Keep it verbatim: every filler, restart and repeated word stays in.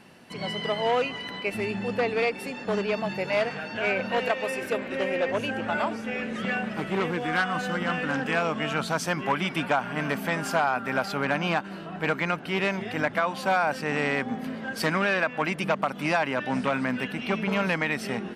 Si nosotros hoy, que se discute el Brexit, podríamos tener eh, otra posición desde lo político, ¿no? Aquí los veteranos hoy han planteado que ellos hacen política en defensa de la soberanía, pero que no quieren que la causa se, se anule de la política partidaria puntualmente. ¿Qué, qué opinión le merece?